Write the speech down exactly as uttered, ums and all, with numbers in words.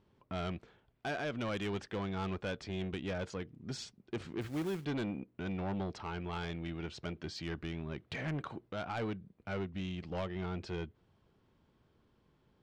Um, I, I have no idea what's going on with that team, but yeah, it's like this. If if we lived in a, a normal timeline, we would have spent this year being like ten. I would I would be logging on to